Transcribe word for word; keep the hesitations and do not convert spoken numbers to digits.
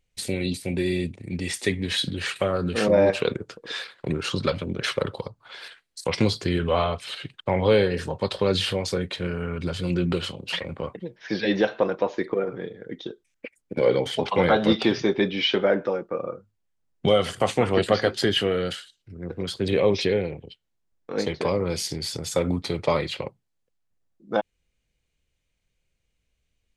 Ils font, ils font des, des steaks de, ch- de cheval, de chevaux, tu Ouais. vois, des, trucs- de choses, de la viande de cheval, quoi. Franchement, c'était, bah, pff, en vrai, je vois pas trop la différence avec euh, de la viande de bœuf, hein, je sais même pas. Parce que j'allais dire que t'en as pensé quoi, mais ok. Ouais, donc Bon, franchement, t'aurais il y a pas pas dit que de... c'était du cheval, t'aurais pas, Ouais, franchement, t'aurais été j'aurais pas plus capté, tu vois. Je me serais dit, ah, ok, euh, je savais pas, Ok. ouais, c'est, ça, ça goûte pareil, tu vois.